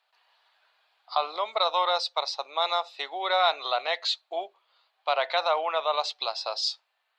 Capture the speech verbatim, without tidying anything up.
El nombre d'hores per setmana figura en l'annex u per a cada una de les places.